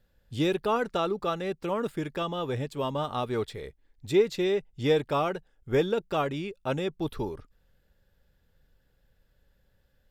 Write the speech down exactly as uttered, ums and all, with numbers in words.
યેરકાડ તાલુકાને ત્રણ ફીરકામાં વહેંચવામાં આવ્યો છે, જે છે યેરકાડ, વેલ્લક્કાડી અને પુથુર.